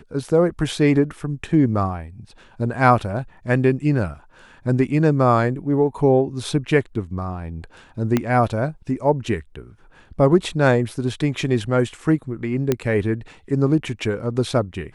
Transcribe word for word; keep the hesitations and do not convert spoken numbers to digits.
as though it proceeded from two minds, an outer and an inner, and the inner mind we will call the subjective mind, and the outer the objective, by which names the distinction is most frequently indicated in the literature of the subject.